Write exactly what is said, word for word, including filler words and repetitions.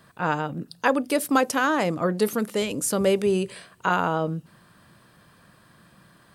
um, I would give my time or different things. So maybe um,